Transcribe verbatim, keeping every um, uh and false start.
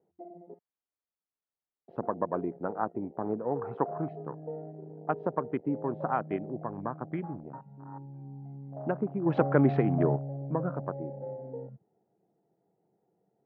Sa pagbabalik ng ating Panginoong Hesukristo at sa pagtitipon sa atin upang makapiling niya. Nakikiusap kami sa inyo, mga kapatid.